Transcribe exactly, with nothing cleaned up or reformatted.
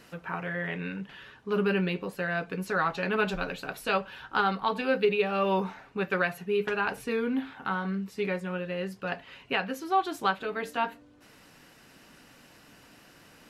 powder and a little bit of maple syrup and sriracha and a bunch of other stuff. So um, I'll do a video with the recipe for that soon, um, so you guys know what it is. But yeah, this was all just leftover stuff.